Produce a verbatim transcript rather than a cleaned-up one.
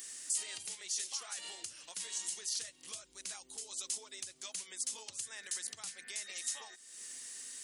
Stand formation tribal. Officials with shed blood without cause, according to government's clause. Slanderous propaganda exposed.